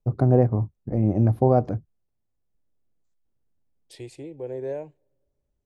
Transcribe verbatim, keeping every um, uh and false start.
los cangrejos, en, en la fogata. Sí, sí, buena idea.